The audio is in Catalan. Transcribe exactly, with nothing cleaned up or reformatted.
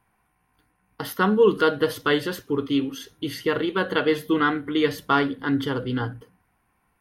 Està envoltat d'espais esportius i s'hi arriba a través d'un ampli espai enjardinat.